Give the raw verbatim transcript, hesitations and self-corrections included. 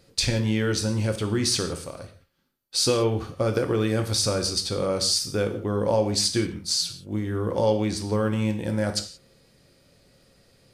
ten years, then you have to recertify. So uh, that really emphasizes to us that we're always students. We're always learning, and that's